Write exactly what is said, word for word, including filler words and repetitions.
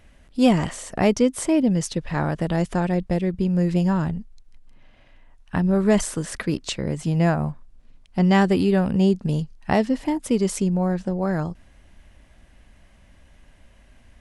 Yes, I did say to Mister Power that I thought I'd better be moving on. I'm a restless creature, as you know, and now that you don't need me, I have a fancy to see more of the world.